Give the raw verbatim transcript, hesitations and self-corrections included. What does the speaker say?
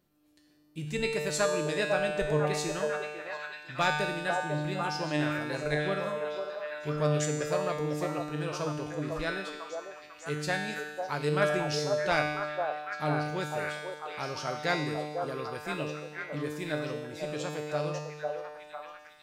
Y tiene que cesarlo inmediatamente porque si no va a terminar cumpliendo su amenaza. Les recuerdo que cuando se empezaron a producir los primeros autos judiciales, Echaniz, además de insultar a los jueces, a los alcaldes y a los vecinos y vecinas de los municipios afectados,